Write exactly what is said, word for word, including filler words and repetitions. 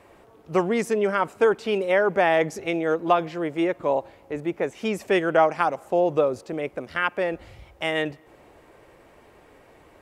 The reason you have thirteen airbags in your luxury vehicle is because he's figured out how to fold those to make them happen. And